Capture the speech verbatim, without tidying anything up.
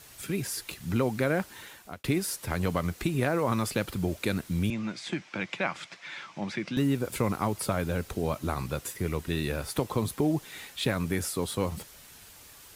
Frisk, bloggare, artist, han jobbar med P R och han har släppt boken Min superkraft om sitt liv från outsider på landet till att bli Stockholmsbo, kändis och så